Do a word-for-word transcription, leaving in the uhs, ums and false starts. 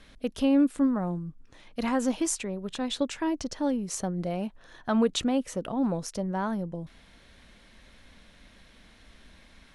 It came from Rome. It has a history which I shall try to tell you some day, and which makes it almost invaluable.